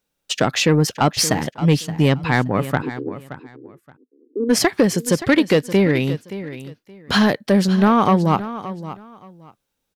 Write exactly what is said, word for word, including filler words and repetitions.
structure was upset, making the empire more fragile. On the surface, it's a pretty good theory, but there's not a lot